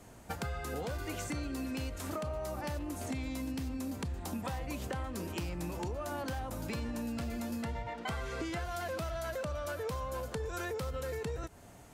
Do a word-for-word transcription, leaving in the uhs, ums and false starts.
Und ich sing mit frohem Sinn, weil ich dann im Urlaub bin.